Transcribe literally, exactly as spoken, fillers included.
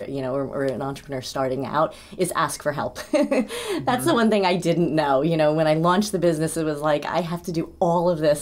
you know, or, or an entrepreneur starting out, is ask for help. That's mm-hmm. the one thing I didn't know. You know, when I launched the business, it was like, I have to do all of this